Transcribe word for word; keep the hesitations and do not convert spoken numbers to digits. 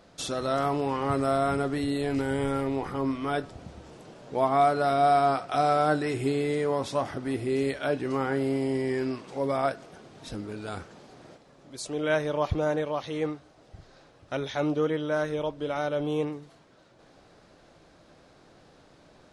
السلام على نبينا محمد وعلى آله وصحبه أجمعين، وبعد. بسم الله بسم الله الرحمن الرحيم. الحمد لله رب العالمين،